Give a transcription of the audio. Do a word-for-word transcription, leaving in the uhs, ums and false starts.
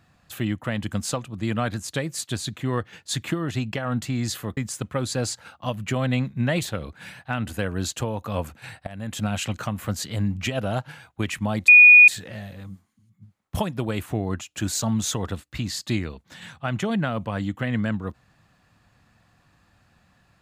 for Ukraine to consult with the United States to secure security guarantees for the process of joining NATO. And there is talk of an international conference in Jeddah, which might uh, point the way forward to some sort of peace deal. I'm joined now by Ukrainian member of